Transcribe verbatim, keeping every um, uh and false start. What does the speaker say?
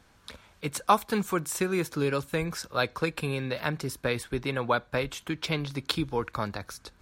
It's often for the silliest little things, like clicking in the empty space within a web page to change the keyboard context.